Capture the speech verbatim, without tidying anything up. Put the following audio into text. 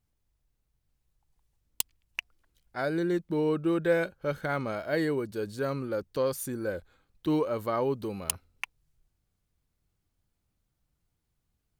Alilikpowo ɖo ɖe xexea me eye wò dzedzem le tɔ si le to eveawo dome.